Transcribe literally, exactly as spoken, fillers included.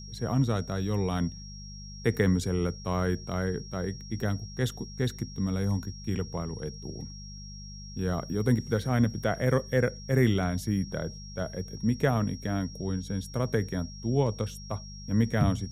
se ansaitaan jollain tekemisellä tai, tai, tai ikään kuin kesku, keskittymällä johonkin kilpailuetuun. Ja jotenkin pitäisi aina pitää ero, er, erillään siitä, että et, et mikä on ikään kuin sen strategian tuotosta ja mikä on sitten